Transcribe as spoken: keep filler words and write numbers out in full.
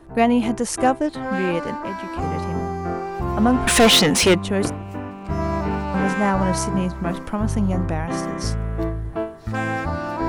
Granny had discovered, reared and educated him. Among professions he had chosen, he was now one of Sydney's most promising young barristers.